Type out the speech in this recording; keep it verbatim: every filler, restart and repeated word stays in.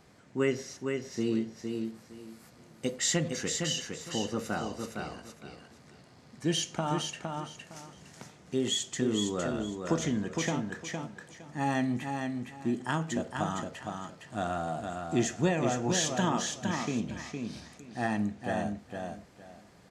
with with the the eccentrics, eccentrics for the valve. For the valve yeah. This part, this part is to, is to uh, put in the put chuck, in the chuck and and the outer the part, outer part uh, uh, is where is I will where start, start machining. machining. And, and uh,